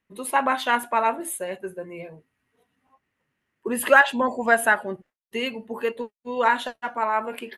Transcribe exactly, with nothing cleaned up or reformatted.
Tu sabe achar as palavras certas, Daniel. Por isso que eu acho bom conversar contigo, porque tu, tu acha a palavra que